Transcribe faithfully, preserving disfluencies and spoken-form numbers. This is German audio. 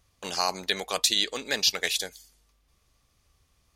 und haben Demokratie und Menschenrechte.